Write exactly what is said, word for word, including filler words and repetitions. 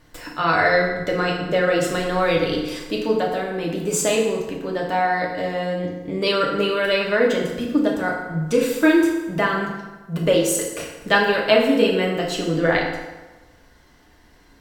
are the, the race minority, people that are maybe disabled, people that are um, neuro, neurodivergent, people that are different than the basic, than your everyday man that you would write.